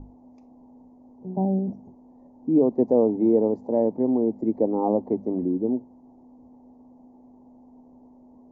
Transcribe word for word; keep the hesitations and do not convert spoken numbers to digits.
Да, есть. И от этого веера выстраиваю прямые три канала к этим людям.